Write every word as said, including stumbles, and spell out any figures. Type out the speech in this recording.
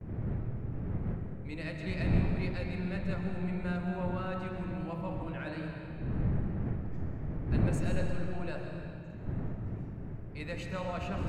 من أجل أن يبرئ ذمته مما هو واجب وفرض عليه. المسألة الأولى: إذا اشترى شخص